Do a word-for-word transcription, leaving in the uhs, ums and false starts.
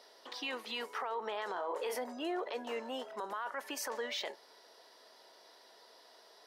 EQView Pro Mammo is a new and unique mammography solution